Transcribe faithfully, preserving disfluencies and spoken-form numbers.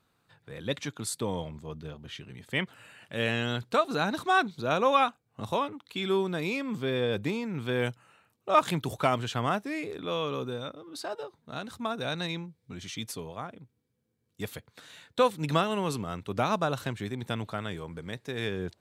ו-Electrical Storm, ועוד הרבה שירים יפים. טוב, זה היה נחמד, זה היה לא רע, נכון? כאילו נעים ועדין, ולא הכי מתוחכם ששמעתי, לא, לא יודע, בסדר, היה נחמד, היה נעים, בלשישי צהריים. יפה. טוב, נגמר לנו הזמן. תודה רבה לכם שהייתם איתנו כאן היום. באמת